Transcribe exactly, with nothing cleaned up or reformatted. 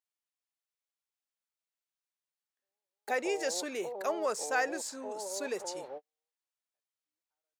Khadija Sule ƙanwar Salisu Sule ce.